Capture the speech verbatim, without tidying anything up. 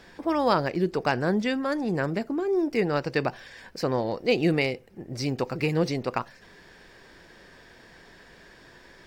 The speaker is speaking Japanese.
フォロワーがいるとか何十万人何百万人っていうのは、例えばその、ね、有名人とか芸能人とか